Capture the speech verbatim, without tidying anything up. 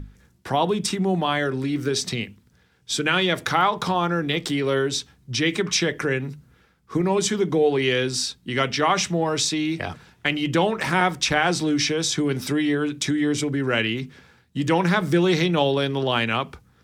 Probably Timo Meier leave this team. So now you have Kyle Connor, Nick Ehlers, Jacob Chychrun. Who knows who the goalie is? You got Josh Morrissey. Yeah. And you don't have Chaz Lucius, who in three years, two years will be ready. You don't have Ville Heinola in the lineup.